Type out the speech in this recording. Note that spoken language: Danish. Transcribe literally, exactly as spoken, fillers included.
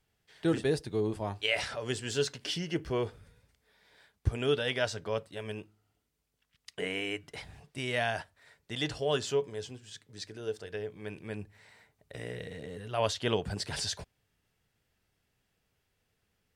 Det var det bedste at gå ud fra. Ja, og hvis vi så skal kigge på, på noget, der ikke er så godt, jamen, øh, det, er, det er lidt hårdt i suppen, jeg synes, vi skal lede efter i dag, men, men øh, Laura Skjellerup, han skal altså score.